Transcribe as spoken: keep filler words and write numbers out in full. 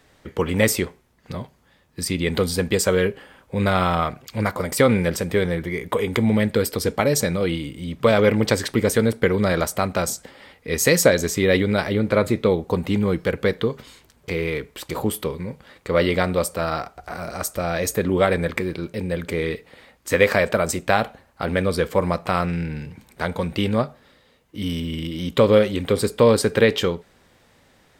polinesio, ¿no? Es decir, y entonces empieza a haber una, una conexión en el sentido en, el que, en qué momento esto se parece, ¿no? Y, y puede haber muchas explicaciones, pero una de las tantas es esa, es decir, hay, una, hay un tránsito continuo y perpetuo que, pues, que justo, ¿no? Que va llegando hasta, hasta este lugar en el que, en el que se deja de transitar, al menos de forma tan, tan continua, y, y, todo, y entonces todo ese trecho